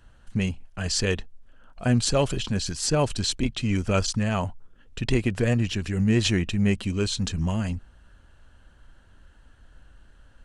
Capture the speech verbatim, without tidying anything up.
Me, I said. I am selfishness itself to speak to you thus now, to take advantage of your misery to make you listen to mine.